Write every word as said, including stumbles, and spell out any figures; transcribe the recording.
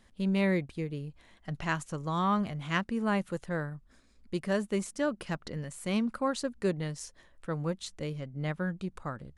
He married Beauty and passed a long and happy life with her, because they still kept in the same course of goodness from which they had never departed.